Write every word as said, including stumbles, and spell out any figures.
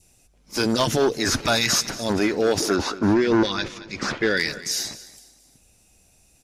The novel is based on the author's real-life experience.